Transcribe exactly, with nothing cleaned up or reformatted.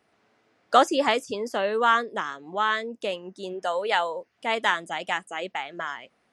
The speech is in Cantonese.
嗰次喺淺水灣南灣徑見到有雞蛋仔格仔餅賣